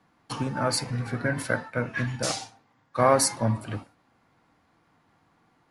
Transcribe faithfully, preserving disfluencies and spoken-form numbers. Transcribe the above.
has been a significant factor in the Kars conflict.